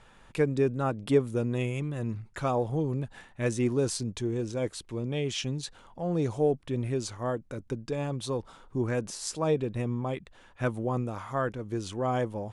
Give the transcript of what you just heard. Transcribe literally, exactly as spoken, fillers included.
Ken did not give the name, and Calhoun, as he listened to his explanations, only hoped in his heart that the damsel who had slighted him might have won the heart of his rival.